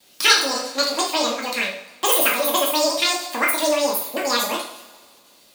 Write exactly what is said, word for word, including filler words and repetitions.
Currently, make complete freedom of your time. Business consulting is a business where you get paid for what the training is, not the hours you work.